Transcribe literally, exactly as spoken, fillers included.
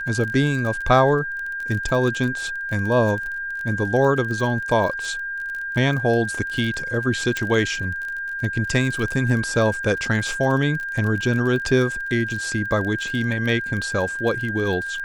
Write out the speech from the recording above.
as a being of power, intelligence, and love, and the lord of his own thoughts. Man holds the key to every situation, and contains within himself that transforming and regenerative agency by which he may make himself what he wills.